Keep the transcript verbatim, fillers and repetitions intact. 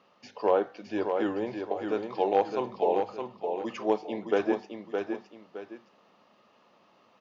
described the appearance of that colossal bulk which was embedded, embedded, embedded